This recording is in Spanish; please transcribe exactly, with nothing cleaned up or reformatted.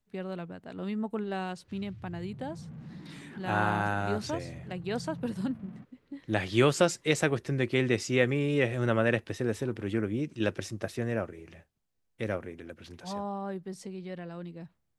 pierdo la plata. Lo mismo con las mini empanaditas, las Ah, sí. gyozas, las gyozas, perdón. Las guiosas, esa cuestión de que él decía a mí es una manera especial de hacerlo, pero yo lo vi y la presentación era horrible. Era horrible la presentación. Ay, pensé que yo era la única.